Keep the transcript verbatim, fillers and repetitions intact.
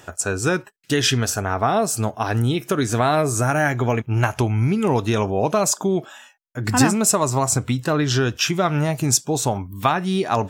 cé zet. Tešíme sa na vás, no a niektorí z vás zareagovali na tú minulodielovú otázku, kde ano. sme sa vás vlastne pýtali, že či vám nejakým spôsobom vadí alebo